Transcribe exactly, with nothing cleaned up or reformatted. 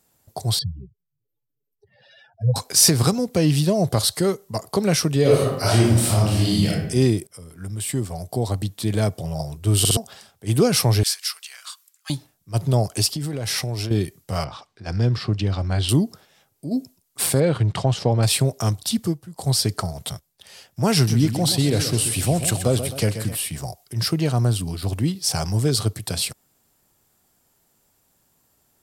conseiller. Alors, c'est vraiment pas évident parce que, bah, comme la chaudière arrive en fin de vie et euh, le monsieur va encore habiter là pendant deux ans, bah, il doit changer cette chaudière. Oui. Maintenant, est-ce qu'il veut la changer par la même chaudière à mazout ou faire une transformation un petit peu plus conséquente? Moi, je lui ai conseillé la chose suivante sur base du calcul suivant. Une chaudière à mazout, aujourd'hui, ça a mauvaise réputation.